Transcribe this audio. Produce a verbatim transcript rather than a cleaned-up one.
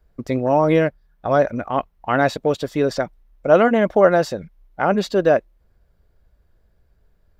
something wrong here? Am I, aren't I supposed to feel this out? But I learned an important lesson. I understood that